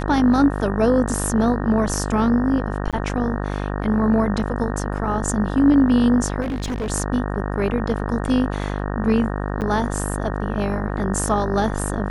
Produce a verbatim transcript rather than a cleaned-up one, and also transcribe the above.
by month, the roads smelt more strongly of petrol and were more difficult to cross, and human beings heard each other speak with greater difficulty, breathed less of the air, and saw less of